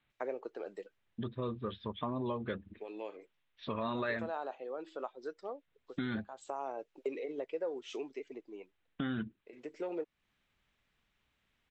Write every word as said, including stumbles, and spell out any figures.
حاجه انا كنت مقدرها. بتهزر، سبحان الله بجد. والله. سبحان الله رحت يعني. طالع على حلوان في لحظتها، كنت امم. هناك على الساعه اتنين الا كده، والشؤون بتقفل اتنين. امم. اديت لهم